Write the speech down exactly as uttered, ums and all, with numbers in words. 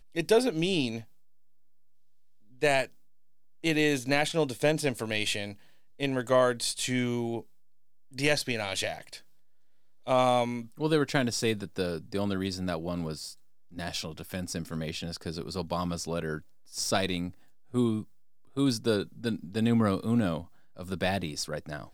it doesn't mean that it is national defense information in regards to the Espionage Act. Um, well, they were trying to say that the, the only reason that one was national defense information is because it was Obama's letter citing who who's the, the, the numero uno of the baddies right now.